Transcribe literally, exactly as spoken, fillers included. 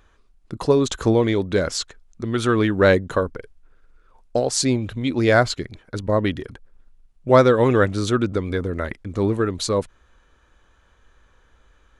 The closed colonial desk, the miserly rag carpet. All seemed mutely asking, as Bobby did, why their owner had deserted them the other night and delivered himself